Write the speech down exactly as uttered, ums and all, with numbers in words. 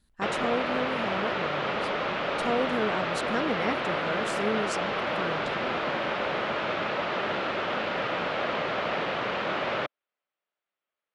I told her how it was, told her I was coming after her as soon as I could find her.